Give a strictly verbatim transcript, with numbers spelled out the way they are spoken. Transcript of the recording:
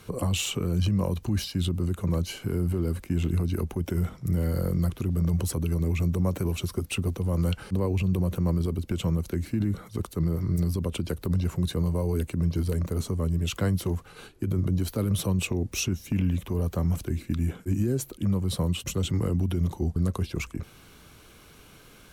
aż zima odpuści, żeby wykonać wylewki, jeżeli chodzi o płyty, na których będą posadowione urzędomaty, bo wszystko jest przygotowane. Dwa urzędomaty mamy zabezpieczone w tej chwili. Chcemy zobaczyć, jak to będzie funkcjonowało, jakie będzie zainteresowanie mieszkańców. Jeden będzie w Starym Sączu, przy filii, która tam w tej chwili jest, i Nowy Sącz przy naszym budynku na Kościuszki.